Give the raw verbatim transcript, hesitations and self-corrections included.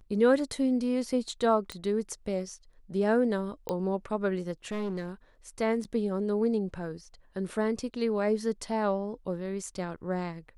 In order to induce each dog to do its best, the owner, or more probably the trainer, stands beyond the winning post and frantically waves a towel or very stout rag.